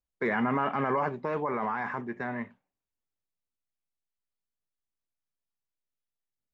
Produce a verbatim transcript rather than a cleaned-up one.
يعني انا انا لوحدي طيب ولا معايا حد تاني؟